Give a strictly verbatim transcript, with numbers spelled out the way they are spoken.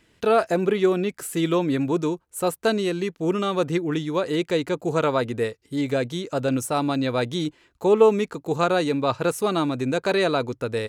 Intraembryonic coelom ಎಂಬುದು ಸಸ್ತನಿಯಲ್ಲಿ ಪೂರ್ಣಾವಧಿ ಉಳಿಯುವ ಏಕೈಕ ಕುಹರವಾಗಿದೆ, ಹೀಗಾಗಿ ಅದನ್ನು ಸಾಮಾನ್ಯವಾಗಿ ಕೋಲೋಮಿಕ್ ಕುಹರ ಎಂಬ ಹ್ರಸ್ವನಾಮದಿಂದ ಕರೆಯಲಾಗುತ್ತದೆ.